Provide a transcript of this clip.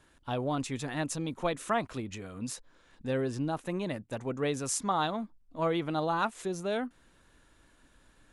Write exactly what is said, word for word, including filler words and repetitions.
I want you to answer me quite frankly, Jones. There is nothing in it that would raise a smile, or even a laugh, is there?